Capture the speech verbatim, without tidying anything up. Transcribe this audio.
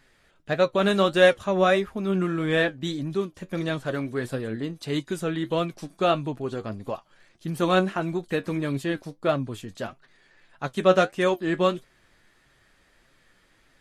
백악관은 어제 하와이 호놀룰루의 미 인도태평양 사령부에서 열린 제이크 설리번 국가안보보좌관과 김성한 한국 대통령실 국가안보실장, 아키바 다케오 일본